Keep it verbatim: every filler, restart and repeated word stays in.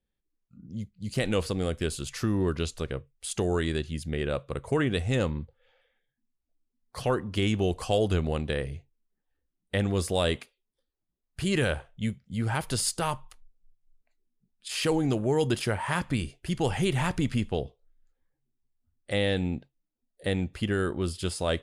you, you can't know if something like this is true or just like a story that he's made up. But according to him, Clark Gable called him one day and was like, Peter, you, you have to stop showing the world that you're happy. People hate happy people. And, and Peter was just like,